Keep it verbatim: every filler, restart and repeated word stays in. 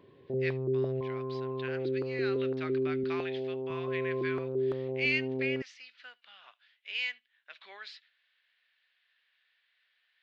F-bomb drops sometimes, but yeah, I love to talk about college football, N F L, and fantasy football. And, of course,